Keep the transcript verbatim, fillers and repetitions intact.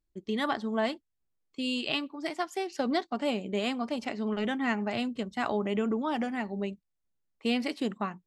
để tí nữa bạn xuống lấy. Thì em cũng sẽ sắp xếp sớm nhất có thể để em có thể chạy xuống lấy đơn hàng và em kiểm tra ồ đấy đúng đúng là đơn hàng của mình. Thì em sẽ chuyển khoản